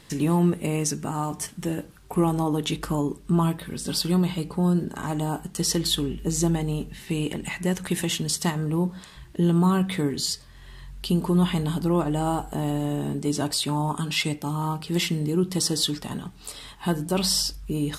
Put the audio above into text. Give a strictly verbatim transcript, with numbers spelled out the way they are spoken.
اليوم is about the chronological markers. درس اليوم حيكون على التسلسل الزمني في الأحداث وكيفاش نستعملوا الماركرز كي نكونوا حين نهضروا على ديز اكسيون انشطه كيفاش نديروا التسلسل تاعنا. هذا الدرس